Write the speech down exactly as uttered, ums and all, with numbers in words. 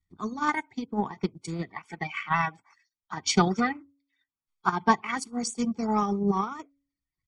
A lot of people, I think, do it after they have uh, children. Uh, but as we're seeing, there are a lot